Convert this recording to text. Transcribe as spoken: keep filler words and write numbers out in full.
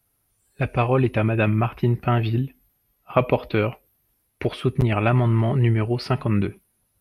La parole est à Madame Martine Pinville, rapporteure, pour soutenir l'amendement numéro cinquante-deux.